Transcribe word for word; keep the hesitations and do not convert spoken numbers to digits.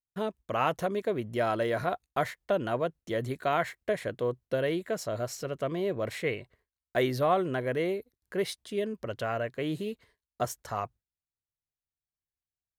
प्राथमिकविद्यालयः अष्टनवत्यधिकाष्टशतोत्तरैकसहस्रतमे वर्षे ऐज़ाल् नगरे क्रिश्चियन्प्रचारकैः अस्थाप्यते।